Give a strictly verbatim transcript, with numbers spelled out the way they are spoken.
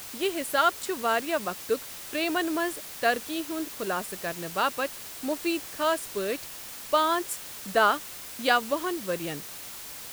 یہِ حساب چھُ واریاہ وقتُک فریمَن منٛز ترقی ہُنٛد خُلاصہٕ کرنہٕ باپتھ مُفیٖد خاص پٲٹھۍ پانٛژ، داہ، یا وُہن ؤرۍیَن۔